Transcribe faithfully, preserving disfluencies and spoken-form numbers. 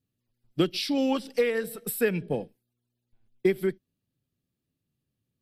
The truth is simple. If we